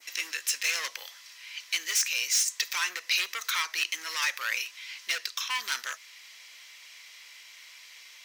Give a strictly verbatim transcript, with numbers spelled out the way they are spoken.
everything that's available. In this case, to find the paper copy in the library, note the call number